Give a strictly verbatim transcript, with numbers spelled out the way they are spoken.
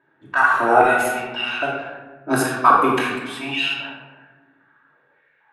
Tajares, fritar, hacer papitas cocidas.